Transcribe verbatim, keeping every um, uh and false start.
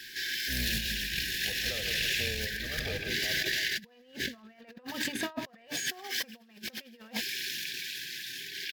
Pues la verdad es que no me puedo quejar. Buenísimo, me alegro muchísimo por eso. Te comento que yo